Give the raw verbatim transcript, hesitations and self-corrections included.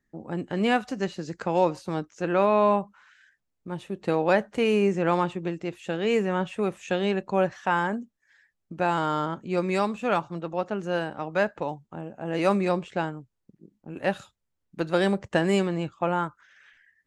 אני, אני אוהבת את זה שזה קרוב, זאת אומרת, זה לא משהו תיאורטי, זה לא משהו בלתי אפשרי, זה משהו אפשרי לכל אחד. ביום יום שלו, אנחנו מדברות על זה הרבה פה, על, על היום יום שלנו, על איך בדברים הקטנים אני יכולה